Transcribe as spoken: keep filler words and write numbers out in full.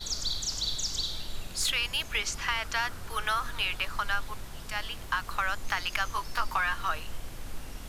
শ্ৰেণী পৃষ্ঠা এটাত পুনঃ নিৰ্দেশনাবোৰ ইটালিক আখৰত তালিকাভুক্ত কৰা হয়।